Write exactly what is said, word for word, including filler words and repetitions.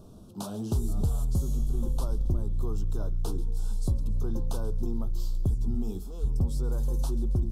в моей жизни. Суки прилипают к моей коже, как пыль. Сутки пролетают мимо, это миф. Мусора хотели придумать